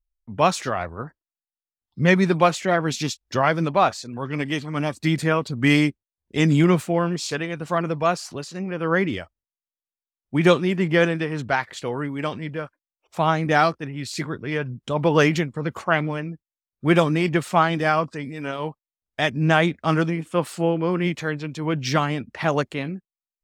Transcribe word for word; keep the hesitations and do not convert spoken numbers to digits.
bus driver. Maybe the bus driver is just driving the bus and we're going to give him enough detail to be in uniform, sitting at the front of the bus, listening to the radio. We don't need to get into his backstory. We don't need to find out that he's secretly a double agent for the Kremlin. We don't need to find out that, you know, at night underneath the full moon, he turns into a giant pelican.